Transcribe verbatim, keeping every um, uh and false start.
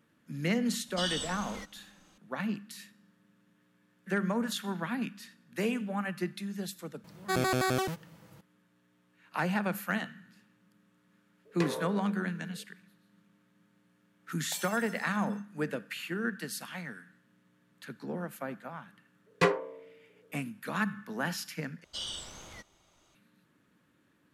men started out right. Their motives were right. They wanted to do this for the glory. I have a friend who's no longer in ministry, who started out with a pure desire to glorify God. And God blessed him.